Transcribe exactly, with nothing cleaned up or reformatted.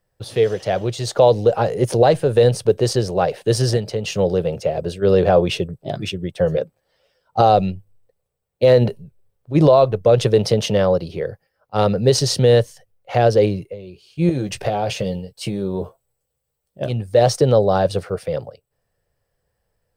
favorite tab, which is called uh, it's life events, but this is life. This is intentional living tab is really how we should yeah. we should reterm it. Um, and we logged a bunch of intentionality here. Um, Missus Smith has a a huge passion to yeah. invest in the lives of her family.